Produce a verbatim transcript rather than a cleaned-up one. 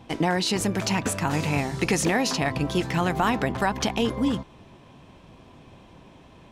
It nourishes and protects colored hair because Nourished Hair can keep color vibrant for up to eight weeks.